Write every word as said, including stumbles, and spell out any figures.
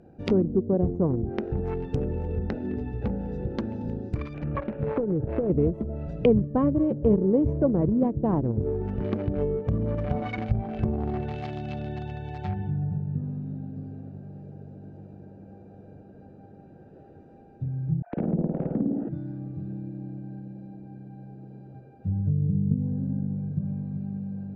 en tu corazón. Con ustedes, el Padre Ernesto María Caro.